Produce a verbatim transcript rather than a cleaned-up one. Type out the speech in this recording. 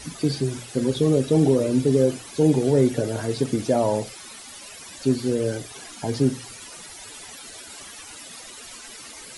就是怎么说呢？中国人这个中国胃可能还是比较，就是还是